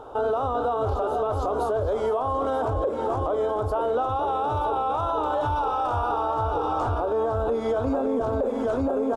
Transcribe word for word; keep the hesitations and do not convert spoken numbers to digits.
الله داشت از بس شمس ایوانه ای مطلع علی علی علی علی علی